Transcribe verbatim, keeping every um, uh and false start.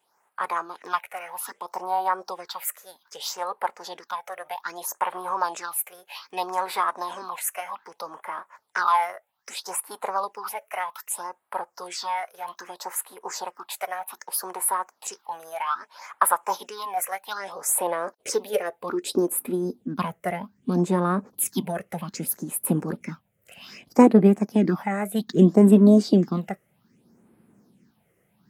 Adam, na kterého se patrně Jan Tuwečovský těšil, protože do této doby ani z prvního manželství neměl žádného mužského potomka, ale to štěstí trvalo pouze krátce, protože Jan Tuwečovský už roku čtrnáct set osmdesát tři umírá a za tehdy nezletilého syna přibírá poručnictví bratr manžela Ctibor Tuwečovský z Cimburka. V té době také dochází k intenzivnějším kontaktům